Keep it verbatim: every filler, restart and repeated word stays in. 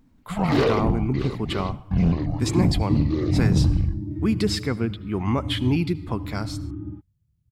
Darwin Pickle Jar. This next one says, we discovered your much needed podcast